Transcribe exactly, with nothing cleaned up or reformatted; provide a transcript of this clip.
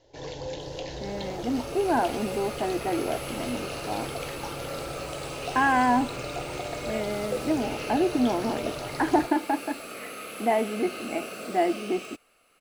えー、でも今運動されたりはしないんですか？ああ、えー、でも歩くのは大事ですね。大事です。